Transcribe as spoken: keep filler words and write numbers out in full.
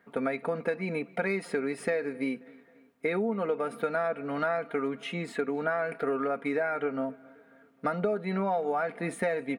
Ma i contadini presero i servi e uno lo bastonarono, un altro lo uccisero, un altro lo lapidarono. Mandò di nuovo altri servi